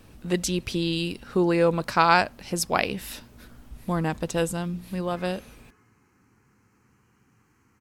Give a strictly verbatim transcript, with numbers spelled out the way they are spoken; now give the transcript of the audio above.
the D P, Julio Macat, his wife. More nepotism. We love it.